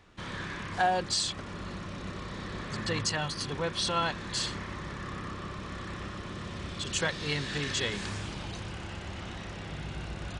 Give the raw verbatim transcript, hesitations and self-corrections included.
add the details to the website to track the M P G.